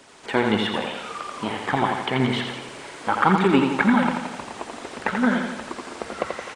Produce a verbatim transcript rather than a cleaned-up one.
Turn this way. Yeah, come on, turn this way. Now come to me, come on. Come on.